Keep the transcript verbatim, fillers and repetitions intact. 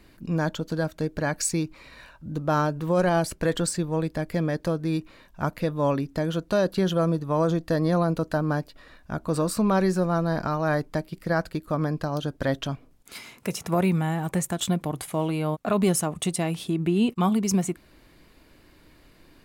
na čo teda v tej praxi dbá dôraz, prečo si volí také metódy, aké volí. Takže to je tiež veľmi dôležité, nielen to tam mať ako zosumarizované, ale aj taký krátky komentár, že prečo. Keď tvoríme atestačné portfólio, robia sa určite aj chyby. Mohli by sme si